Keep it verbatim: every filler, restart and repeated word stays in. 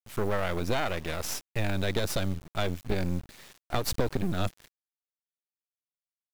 for where I was at, I guess. And I guess I'm I've been outspoken enough